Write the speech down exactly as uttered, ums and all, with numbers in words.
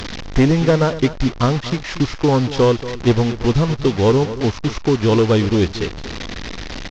তেলেঙ্গানা একটি আংশিক শুষ্ক অঞ্চল এবং প্রধানত গরম ও শুষ্ক জলবায়ু রয়েছে।